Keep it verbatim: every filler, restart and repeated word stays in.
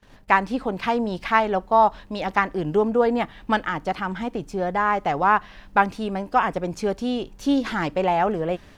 การที่คนไข้มีไข้แล้วก็มีอาการอื่นร่วมด้วยเนี่ยมันอาจจะทำให้ติดเชื้อได้แต่ว่าบางทีมันก็อาจจะเป็นเชื้อที่ที่หายไปแล้วหรืออะไร